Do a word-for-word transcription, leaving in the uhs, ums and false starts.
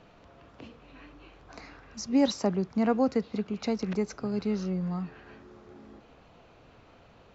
сбер салют не работает переключатель детского режима